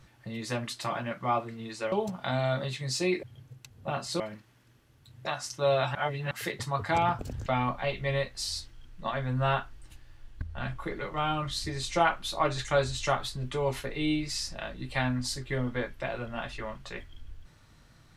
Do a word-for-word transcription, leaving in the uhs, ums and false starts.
and use them to tighten it rather than use their tool. Uh, as you can see, that's all. That's the everything that fit to my car. About eight minutes, not even that. Uh, quick look round, see the straps. I just close the straps in the door for ease. Uh, you can secure them a bit better than that if you want to.